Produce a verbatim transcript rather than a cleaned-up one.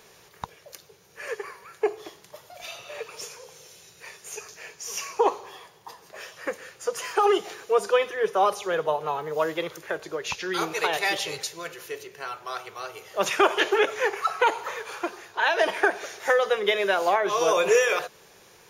so, so tell me what's going through your thoughts right about now. I mean, while you're getting prepared to go extreme kayak fishing. I'm going to catch a two hundred fifty pound mahi-mahi. I haven't heard, heard of them getting that large. Oh, but... yeah.